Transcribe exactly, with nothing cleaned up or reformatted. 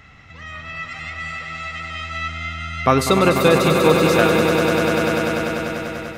By the summer of thirteen forty-seven,